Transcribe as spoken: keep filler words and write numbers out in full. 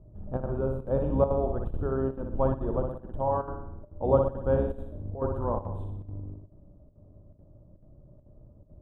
and possess any level of experience in playing the electric guitar, electric bass, or drums.